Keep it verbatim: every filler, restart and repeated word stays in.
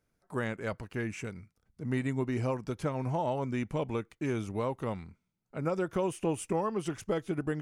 grant application. The meeting will be held at the town hall and the public is welcome. Another coastal storm is expected to bring